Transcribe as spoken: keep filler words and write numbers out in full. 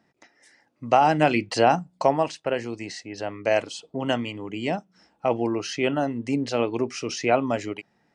Va analitzar com els prejudicis envers una minoria evolucionen dins el grup social majoritari.